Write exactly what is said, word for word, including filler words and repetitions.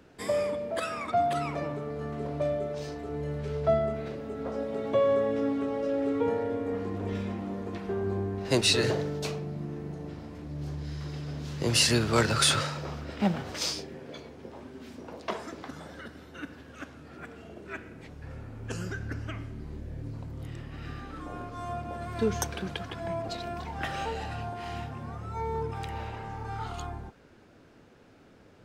Hemşire. Hemşire bir bardak su. Hemen. Dur, dur, dur, dur. Ben içerim.